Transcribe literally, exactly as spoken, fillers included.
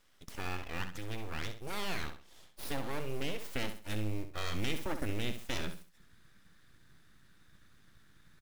I'm doing right now. So on May fifth and uh, May fourth and May fifth,